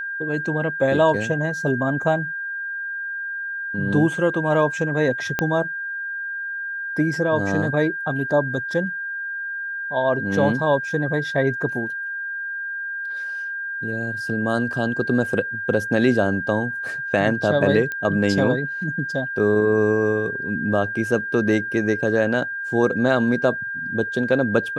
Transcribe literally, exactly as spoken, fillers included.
तो भाई तुम्हारा पहला ठीक है। ऑप्शन है सलमान खान। हम्म। दूसरा तुम्हारा ऑप्शन है भाई अक्षय कुमार। तीसरा ऑप्शन है हाँ। भाई अमिताभ बच्चन। और हम्म। चौथा ऑप्शन है भाई शाहिद कपूर। यार सलमान खान को तो मैं पर्सनली जानता हूँ। फैन था अच्छा भाई। पहले, अब नहीं अच्छा हूँ। भाई। अच्छा। तो बाकी सब तो देख के देखा जाए ना, फोर मैं अमिताभ बच्चन का ना बचपन